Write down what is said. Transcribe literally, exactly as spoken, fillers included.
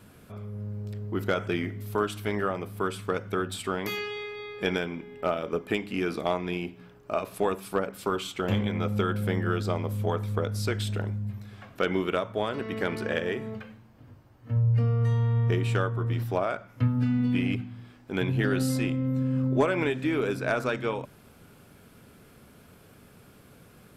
We've got the first finger on the first fret, third string, and then uh, the pinky is on the uh, fourth fret, first string, and the third finger is on the fourth fret, sixth string. If I move it up one, it becomes A, A sharp or B flat, B, and then here is C. What I'm going to do is, as I go